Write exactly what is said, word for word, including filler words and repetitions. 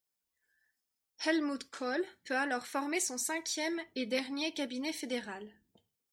Helmut Kohl peut alors former son cinquième et dernier cabinet fédéral.